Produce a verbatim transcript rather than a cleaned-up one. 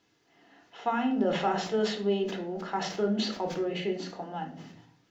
Find the fastest way to Customs Operations Command